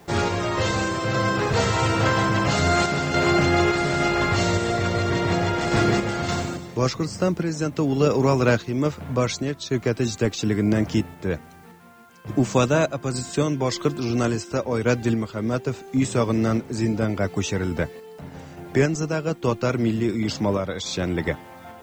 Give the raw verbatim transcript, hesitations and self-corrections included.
Башкортстан президенты улы Урал Рахимов Башнефть şirkati жетекчилигинен кетти. Уфада оппозицион башкорт журналисти Ойрат Дилмөхәммәтов үй сагыннан зинданга көчерилди. Пензадагы татар милли уйышмалары эшчәнлеге.